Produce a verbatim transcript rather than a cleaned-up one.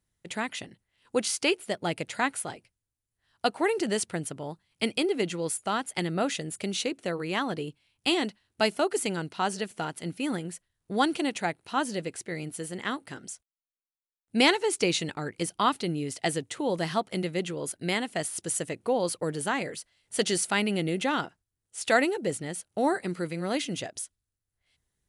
attraction, which states that like attracts like. According to this principle, an individual's thoughts and emotions can shape their reality, and by focusing on positive thoughts and feelings, one can attract positive experiences and outcomes. Manifestation art is often used as a tool to help individuals manifest specific goals or desires, such as finding a new job, starting a business, or improving relationships.